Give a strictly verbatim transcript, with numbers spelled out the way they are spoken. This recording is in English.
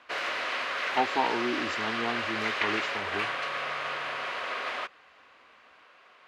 How far away is Nanyang Junior College from here?